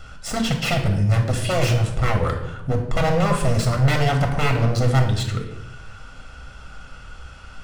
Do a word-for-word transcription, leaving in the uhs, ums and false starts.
Such a cheapening and diffusion of power would put a new face on many of the problems of industry.